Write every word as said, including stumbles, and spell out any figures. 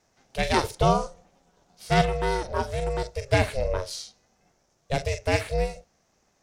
Και γι' αυτό θέλουμε να δίνουμε την τέχνη μας. Γιατί η τέχνη